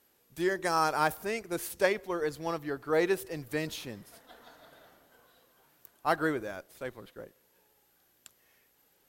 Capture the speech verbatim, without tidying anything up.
Dear God, I think the stapler is one of your greatest inventions. I agree with that. Stapler's great.